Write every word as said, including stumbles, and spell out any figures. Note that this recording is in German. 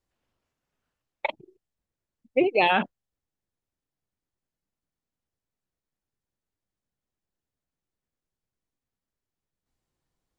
Mega.